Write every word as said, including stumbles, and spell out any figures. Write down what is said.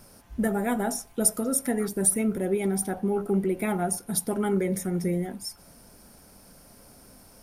De vegades, les coses que des de sempre havien estat molt complicades es tornen ben senzilles.